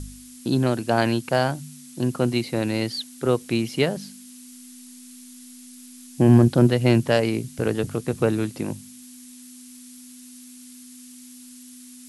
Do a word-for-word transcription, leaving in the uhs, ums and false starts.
inorgánica en condiciones propicias. Un montón de gente ahí, pero yo creo que fue el último.